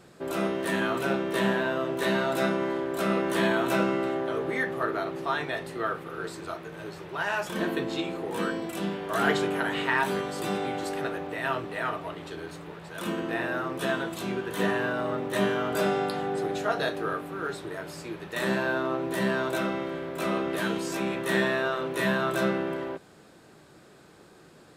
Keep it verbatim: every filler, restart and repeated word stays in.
Up, down, up, down, down, up, up, down, up. Now the weird part about applying that to our verse is that the last F and G chord are actually kind of halving, so you can do just kind of a down, down up on each of those chords. F with a down, down up, G with a down, down up. So we tried that through our verse, we'd have C with a down, down up, up, down, C, down, down up.